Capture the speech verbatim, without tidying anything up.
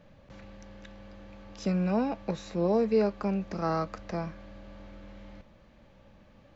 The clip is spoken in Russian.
кино условия контракта